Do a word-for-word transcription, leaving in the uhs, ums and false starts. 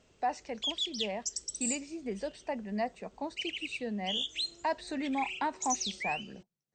parce qu'elle considère qu'il existe des obstacles de nature constitutionnelle absolument infranchissables.